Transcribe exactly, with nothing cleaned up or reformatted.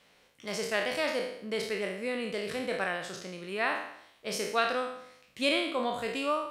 Las estrategias de, de especialización inteligente para la sostenibilidad, ese cuatro, tienen como objetivo